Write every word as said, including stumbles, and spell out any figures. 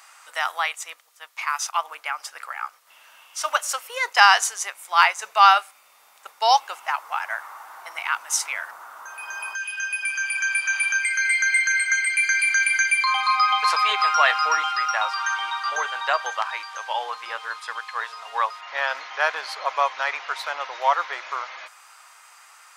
that light's able to pass all the way down to the ground. So what SOFIA does is it flies above the bulk of that water in the atmosphere. The SOFIA can fly at forty-three thousand feet, more than double the height of all of the other observatories in the world. And that is above ninety percent of the water vapor